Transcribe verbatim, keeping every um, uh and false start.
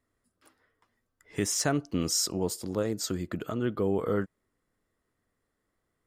His sentence was delayed so he could undergo urgent